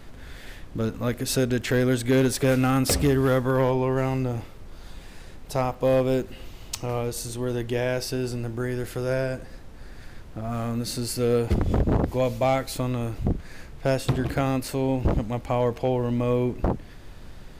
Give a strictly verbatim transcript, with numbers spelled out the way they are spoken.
But like I said, the trailer's good. It's got non-skid rubber all around the top of it. Uh, this is where the gas is and the breather for that. Um, this is the glove box on the passenger console. Got my power pole remote.